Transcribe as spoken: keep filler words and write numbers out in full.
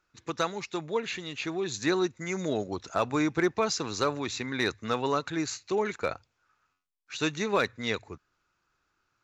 потому что больше ничего сделать не могут. А боеприпасов за восемь лет наволокли столько, что девать некуда.